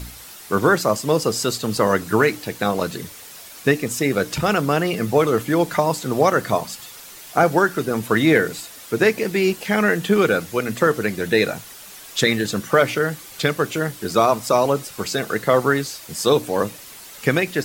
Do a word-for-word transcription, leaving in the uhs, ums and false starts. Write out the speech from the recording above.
Reverse osmosis systems are a great technology. They can save a ton of money in boiler fuel cost and water cost. I've worked with them for years, but they can be counterintuitive when interpreting their data. Changes in pressure, temperature, dissolved solids, percent recoveries, and so forth can make just